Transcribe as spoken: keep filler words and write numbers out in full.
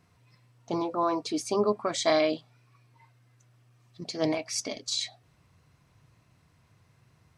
Then you're going to single crochet into the next stitch.